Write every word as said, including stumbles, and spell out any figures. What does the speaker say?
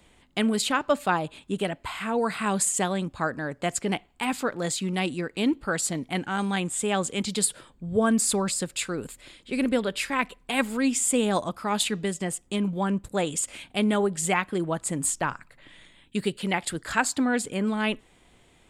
And with Shopify, you get a powerhouse selling partner that's going to effortlessly unite your in-person and online sales into just one source of truth. You're going to be able to track every sale across your business in one place and know exactly what's in stock. You could connect with customers in line